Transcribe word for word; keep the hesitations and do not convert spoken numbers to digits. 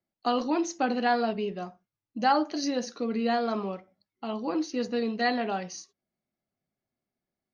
Alguns perdran la vida, d'altres hi descobriran l'amor, alguns hi esdevindran herois.